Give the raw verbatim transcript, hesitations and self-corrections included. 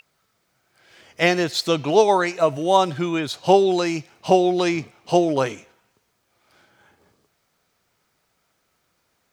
And it's the glory of one who is holy, holy, holy.